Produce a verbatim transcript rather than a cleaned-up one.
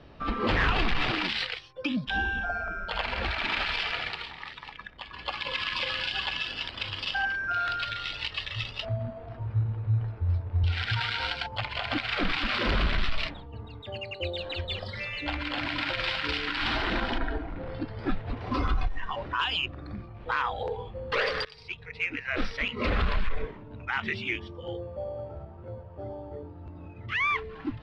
Stinky. Now I'm foul. Secretive is a saint. About as useful.